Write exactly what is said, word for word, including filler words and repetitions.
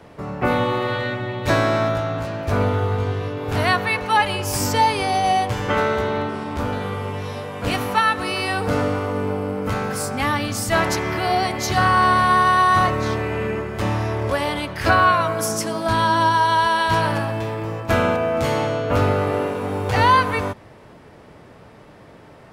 Everybody's saying, if I were you, 'cause now you're such a good judge when it comes to love. Every